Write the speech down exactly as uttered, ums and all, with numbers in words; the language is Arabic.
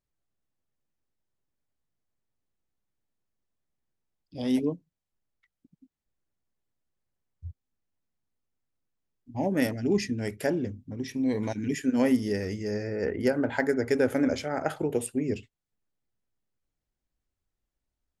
ايوه. ما هو ما ملوش انه يتكلم، ملوش انه ملوش ان هو ي... ي... يعمل حاجه زي كده. فن الاشعه اخره تصوير.